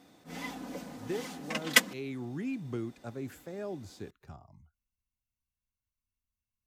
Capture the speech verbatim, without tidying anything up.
This was a reboot of a failed sitcom.